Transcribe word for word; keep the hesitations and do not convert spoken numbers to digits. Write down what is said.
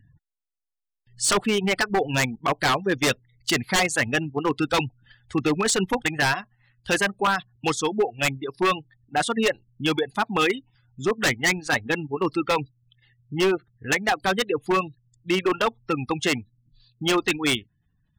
Sau khi nghe các bộ ngành báo cáo về việc triển khai giải ngân vốn đầu tư công, Thủ tướng Nguyễn Xuân Phúc đánh giá thời gian qua một số bộ ngành địa phương đã xuất hiện nhiều biện pháp mới giúp đẩy nhanh giải ngân vốn đầu tư công, như lãnh đạo cao nhất địa phương đi đôn đốc từng công trình, nhiều tỉnh ủy